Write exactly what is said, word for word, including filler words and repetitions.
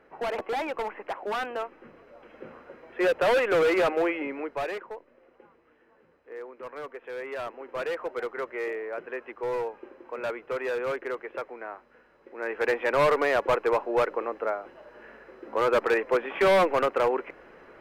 jugar este año? ¿Cómo se está jugando? Sí, hasta hoy lo veía muy muy parejo, eh, un torneo que se veía muy parejo, pero creo que Atlético con la victoria de hoy creo que saca una, una diferencia enorme, aparte va a jugar con otra, con otra predisposición, con otra urgencia.